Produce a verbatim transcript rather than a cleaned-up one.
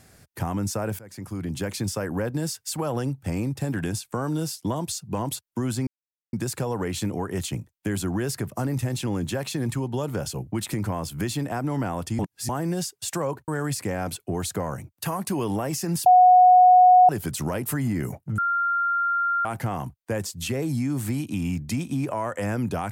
Common side effects include injection site redness, swelling, pain, tenderness, firmness, lumps, bumps, bruising, discoloration, or itching. There's a risk of unintentional injection into a blood vessel, which can cause vision abnormality, blindness, stroke, temporary scabs, or scarring. Talk to a licensed if it's right for you. That's J U V E D E R M dot com.